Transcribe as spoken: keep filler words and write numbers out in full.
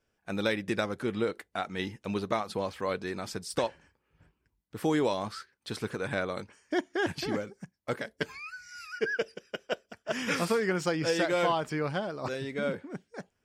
And the lady did have a good look at me and was about to ask for I D. And I said, stop. Before you ask, just look at the hairline. And she went, okay. I thought you were going to say you there set you fire to your hairline. There you go.